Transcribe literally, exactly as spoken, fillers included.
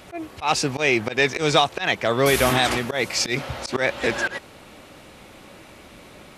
Possibly, but it, it was authentic. I really don't have any brakes. See, it's, it's